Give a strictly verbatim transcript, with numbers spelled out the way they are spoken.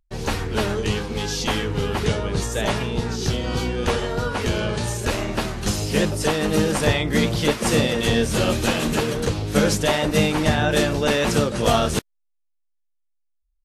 Believe me, she will go insane. She will go insane. Kitten is angry, Kitten is offended for standing out in little closet.